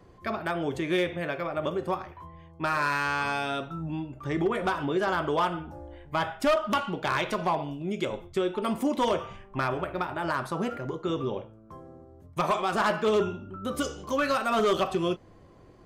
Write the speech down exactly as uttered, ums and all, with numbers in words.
các bạn đang ngồi chơi game hay là các bạn đang bấm điện thoại mà thấy bố mẹ bạn mới ra làm đồ ăn và chớp mắt một cái trong vòng như kiểu chơi có năm phút thôi mà bố mẹ các bạn đã làm xong hết cả bữa cơm rồi và gọi bạn ra ăn cơm. Thật sự không biết các bạn đã bao giờ gặp trường hợp